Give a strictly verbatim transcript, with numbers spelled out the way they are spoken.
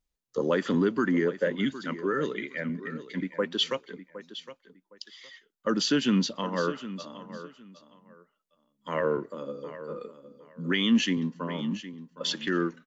the life and liberty of that youth temporarily, and, and it can be quite disruptive. Our decisions are are are, uh, are uh, ranging from a secure